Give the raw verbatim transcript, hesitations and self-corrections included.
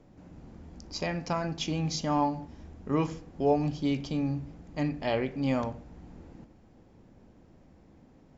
SAM Tan Chin Siong Ruth Wong Hie King and Eric Neo